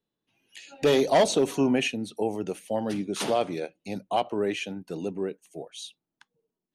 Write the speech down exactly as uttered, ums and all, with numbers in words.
They also flew missions over the former Yugoslavia in Operation Deliberate Force.